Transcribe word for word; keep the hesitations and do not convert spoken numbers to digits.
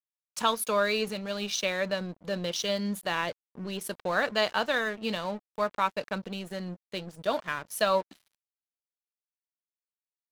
tell stories and really share the, the missions that we support that other, you know, for-profit companies and things don't have. So